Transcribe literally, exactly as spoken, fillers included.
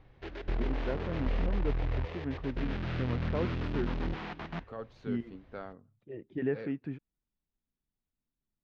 Exatamente. O nome do aplicativo, inclusive, se chama Couchsurfing. Couchsurfing, E tá. que, que ele é É, feito